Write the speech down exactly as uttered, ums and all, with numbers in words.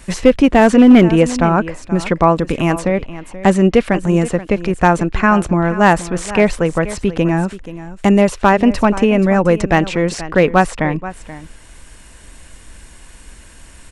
There's fifty thousand in India stock, Mister Balderby answered, as indifferently as if fifty thousand pounds more or less was scarcely worth speaking of, and there's five and twenty in railway debentures, Great Western.